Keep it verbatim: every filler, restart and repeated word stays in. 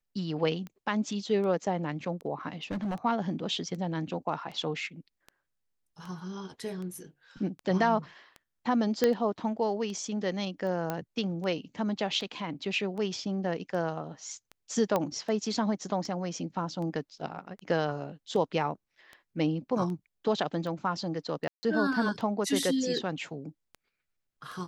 以为班机坠落在南中国海，所以他们花了很多时间在南中国海搜寻。啊，这样子。嗯，等到他们最后通过卫星的那个定位，他们叫 shake hand， 就是卫星的一个自动，飞机上会自动向卫星发送一个呃一个坐标，每不能多少分钟发送一个坐标，最后他们通过这个计算出。好，